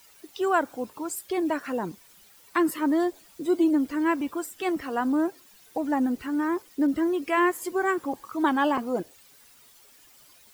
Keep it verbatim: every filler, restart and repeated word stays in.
Q R क'डखौ scan दाखालाम। आं सानो जुदि नोंथाङा बेखौ स्केन खालामो, अब्ला नोंथाङा नोंथांनि गासिबो रांखौ खोमाना लागोन।